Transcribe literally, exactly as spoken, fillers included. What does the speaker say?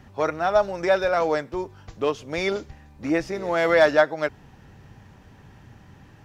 Jornada Mundial de la Juventud dos mil diecinueve allá con el